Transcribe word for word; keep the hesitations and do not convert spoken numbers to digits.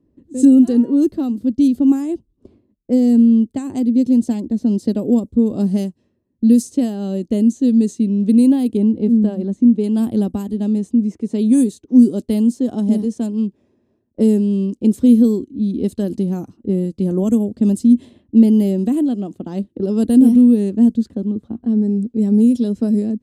siden den udkom, fordi for mig, øhm, der er det virkelig en sang, der sådan sætter ord på at have lyst til at danse med sine veninder igen efter, mm. eller sine venner, eller bare det der med sådan, vi skal seriøst ud og danse, og have ja. det sådan øhm, en frihed i efter alt det her, øh, det her lorteår, kan man sige. Men øh, hvad handler den om for dig? Eller hvordan ja. har du, øh, hvad har du skrevet den ud fra? Jamen, jeg er mega glad for at høre, at